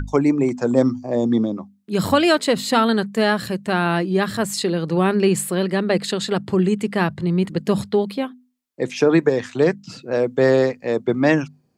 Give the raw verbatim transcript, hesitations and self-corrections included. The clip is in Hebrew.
יכולים להתעלם ממנו. יכול להיות שאפשר לנתח את היחס של ארדואן לישראל גם בהקשר של הפוליטיקה הפנימית בתוך טורקיה? אפשרי בהחלט. במרץ